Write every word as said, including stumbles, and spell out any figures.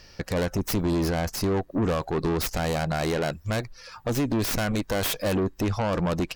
A keleti civilizációk uralkodó osztályánál jelent meg az időszámítás előtti harmadik